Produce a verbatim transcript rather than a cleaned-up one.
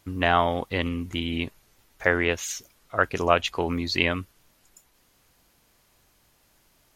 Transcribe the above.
now in the Piraeus Archaeological Museum.